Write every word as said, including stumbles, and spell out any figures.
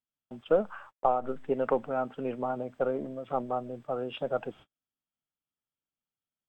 පාද තියෙන රූප යන්ත්‍ර නිර්මාණය කිරීම සම්බන්ධයෙන් පරීක්ෂණ කටයුතු